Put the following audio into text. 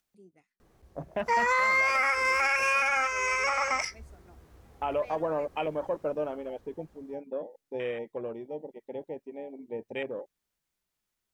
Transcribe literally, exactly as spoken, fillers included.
A lo, ah, bueno, a lo mejor, perdona, mira, me estoy confundiendo de colorido porque creo que tiene un letrero